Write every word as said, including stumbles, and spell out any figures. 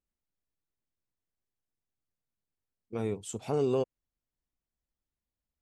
ايوه سبحان الله.